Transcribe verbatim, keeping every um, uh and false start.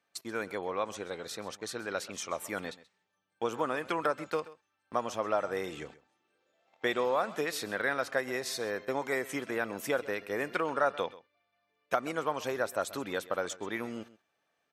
en que volvamos y regresemos, que es el de las insolaciones. Pues bueno, dentro de un ratito vamos a hablar de ello. Pero antes, en Herrera en las calles, eh, tengo que decirte y anunciarte que dentro de un rato también nos vamos a ir hasta Asturias para descubrir un